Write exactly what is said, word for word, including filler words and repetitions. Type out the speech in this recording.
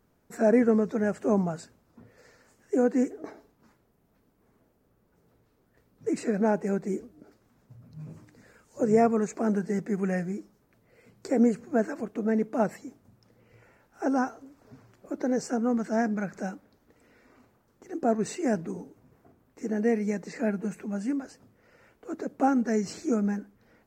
θαρρύνουμε τον εαυτό μας. Διότι μην ξεχνάτε ότι ο διάβολος πάντοτε επιβουλεύει και εμείς που είμαστε φορτωμένοι πάθη. Αλλά όταν αισθανόμεθα έμπρακτα την παρουσία του, την ενέργεια της χάριτος του μαζί μας, τότε πάντα ισχύουμε